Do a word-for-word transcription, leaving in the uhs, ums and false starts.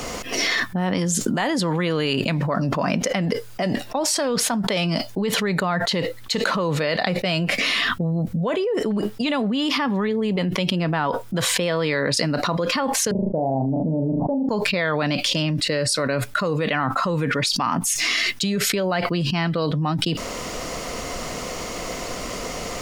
That is that is a really important point. And and also something with regard to, to COVID, I think, what do you, you know, we have really been thinking about the failures in the public health system, in clinical care when it came to sort of COVID and our COVID response. Do you feel like we handled monkey